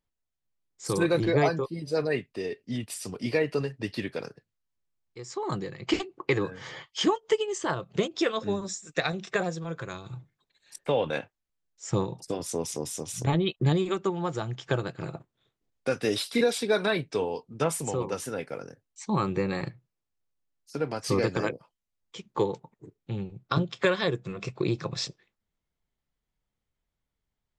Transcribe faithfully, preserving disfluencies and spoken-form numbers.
数そう、意学外と。暗記じゃないって言いつつも、意外とね、できるからね。いや、そうなんだよね。結構、え、でも、うん。基本的にさ、勉強のうん。本質って暗記から始まるから、そうね。そそうそうそうそうう。そう。何、何事もまず暗記からだから、だって、引き出しがないと出すもそう、の出せないからね。そうなんだよね。それはそう、だから、間違いないわ。結構、うん、暗記から入るっていうのは結構いいかもしれない。